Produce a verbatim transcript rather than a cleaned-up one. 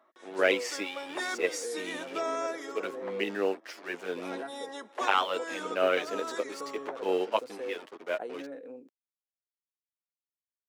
racy, zesty, sort of mineral-driven palate and nose, and it's got this typical, often hear them talk about oyster